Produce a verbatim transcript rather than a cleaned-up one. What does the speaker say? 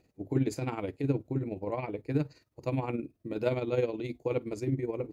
وكل سنة على كده وكل مباراة على كده، فطبعًا ما ده لا يليق ولا بمازيمبي ولا